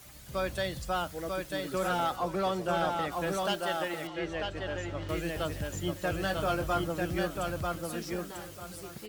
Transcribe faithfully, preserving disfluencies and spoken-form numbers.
społeczeństwa, która ogląda stacje telewizyjne, czy też korzysta z internetu, ale bardzo wybiórczo.